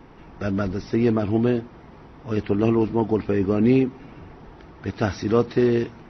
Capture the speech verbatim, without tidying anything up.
در مدرسه مرحوم آیت الله العظمی گلپایگانی به تحصیلات